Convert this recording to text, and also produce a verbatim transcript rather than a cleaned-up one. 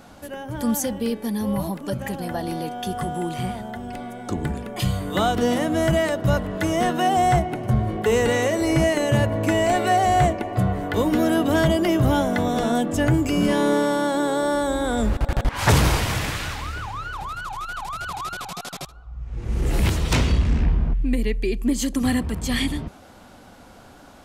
तुमसे बेपनाह मोहब्बत करने वाली लड़की कबूल है? कबूल है। वादे मेरे पक्के वे तेरे लिए रखे वे, उम्र भर निभावा चंगिया। मेरे पेट में जो तुम्हारा बच्चा है ना,